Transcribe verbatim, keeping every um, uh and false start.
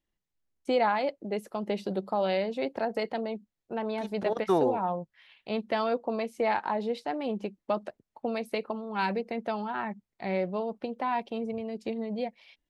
tirar desse contexto do colégio e trazer também na minha Que vida tudo! pessoal. Então eu comecei a a justamente bota comecei como um hábito, então, ah, eh, vou pintar quinze minutinhos no dia.